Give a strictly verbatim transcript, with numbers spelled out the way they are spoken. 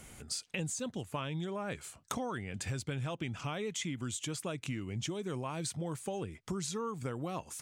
and simplifying your life. Corient has been helping high achievers just like you enjoy their lives more fully, preserve their wealth,